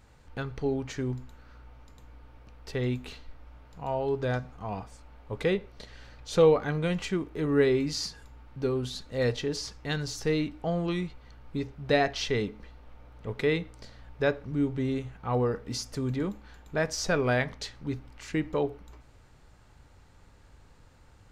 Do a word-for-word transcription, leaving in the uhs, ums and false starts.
and pull to take all that off. Okay, so I'm going to erase those edges and stay only with that shape. Okay, that will be our studio. Let's select with triple